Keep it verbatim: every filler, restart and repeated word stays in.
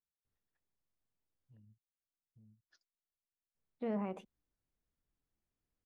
嗯嗯，这个还挺。